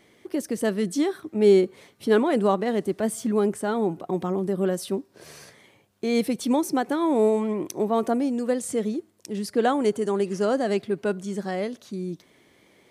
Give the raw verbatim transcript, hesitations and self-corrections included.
Qu'est-ce que ça veut dire? Mais finalement, Edouard Baird n'était pas si loin que ça en, en parlant des relations. Et effectivement, ce matin, on, on va entamer une nouvelle série. Jusque-là, on était dans l'Exode avec le peuple d'Israël qui,